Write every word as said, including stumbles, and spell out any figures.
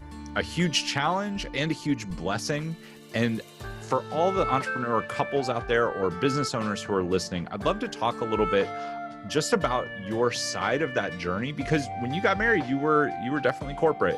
a huge challenge and a huge blessing. And for all the entrepreneur couples out there or business owners who are listening, I'd love to talk a little bit just about your side of that journey, because when you got married, you were you were definitely corporate.